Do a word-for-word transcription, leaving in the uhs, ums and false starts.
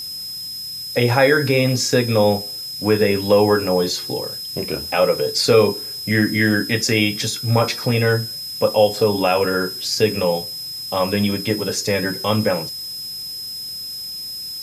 a higher gain signal with a lower noise floor okay. out of it. So you're you're it's a just much cleaner but also louder signal um, than you would get with a standard unbalanced.